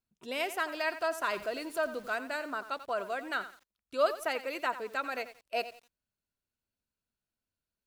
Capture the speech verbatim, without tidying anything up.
कितलेंय सांगल्यार तो सायकलींचो दुकानदार म्हाका परवडना त्योच सायकली दाखयता मरे एक.